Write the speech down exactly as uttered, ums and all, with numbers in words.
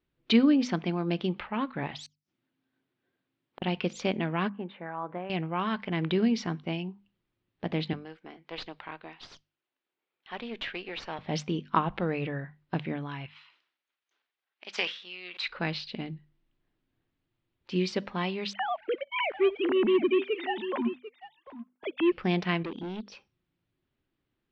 doing something. We're making progress. But I could sit in a rocking chair all day and rock, and I'm doing something, but there's no movement. There's no progress. How do you treat yourself as the operator of your life? It's a huge question. Do you supply yourself? Plan time to eat?